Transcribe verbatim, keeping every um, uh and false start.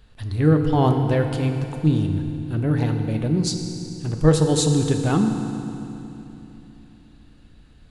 And hereupon there came the queen and her handmaidens, and Percival saluted them,